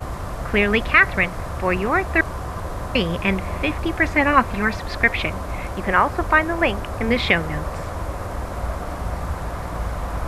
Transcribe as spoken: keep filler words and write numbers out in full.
Clearly Catherine for your thirty and fifty percent off your subscription. You can also find the link in the show notes.